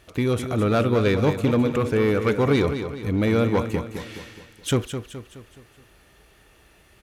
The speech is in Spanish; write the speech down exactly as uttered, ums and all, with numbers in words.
partidos a lo largo de dos kilómetros de recorrido en medio del bosque. Sub